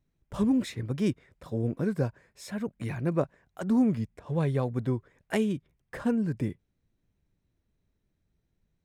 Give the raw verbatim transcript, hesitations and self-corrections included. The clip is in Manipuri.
ꯐꯃꯨꯡ ꯁꯦꯝꯕꯒꯤ ꯊꯧꯑꯣꯡ ꯑꯗꯨꯗ ꯁꯔꯨꯛ ꯌꯥꯅꯕ ꯑꯗꯣꯝꯒꯤ ꯊꯋꯥꯏ ꯌꯥꯎꯕꯗꯨ ꯑꯩ ꯈꯟꯂꯨꯗꯦ꯫